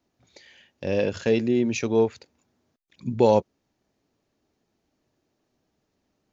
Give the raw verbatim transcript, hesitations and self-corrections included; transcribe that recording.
خیلی میشه گفت با